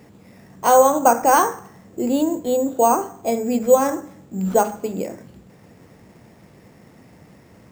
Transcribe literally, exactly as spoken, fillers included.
Awang Bakar, Linn In Hua and Ridzwan Dzafir